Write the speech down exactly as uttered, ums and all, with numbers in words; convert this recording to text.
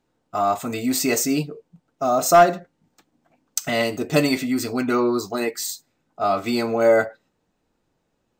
uh, from the U C S C uh, side. And depending if you're using Windows, Linux, uh, VMware,